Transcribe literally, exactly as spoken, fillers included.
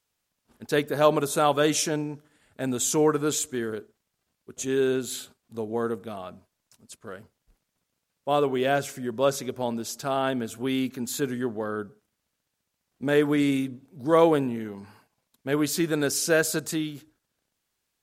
And take the helmet of salvation and the sword of the Spirit, which is the Word of God. Let's pray. Father, we ask for your blessing upon this time as we consider your word. May we grow in you. May we see the necessity